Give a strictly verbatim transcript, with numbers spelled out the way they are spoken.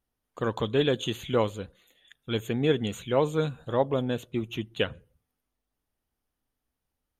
Крокодилячі сльози — лицемірні сльози, роблене співчуття